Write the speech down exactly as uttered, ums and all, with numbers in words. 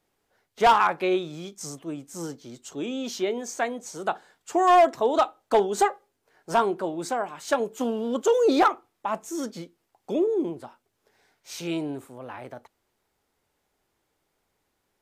嫁给一直对自己垂涎三尺的村儿头的狗剩儿，让狗剩儿啊像祖宗一样把自己供着，幸福来的